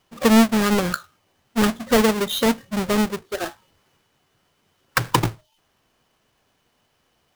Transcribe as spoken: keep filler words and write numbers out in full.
promise à ma mère, l'impitoyable chef d'une bande de pirates.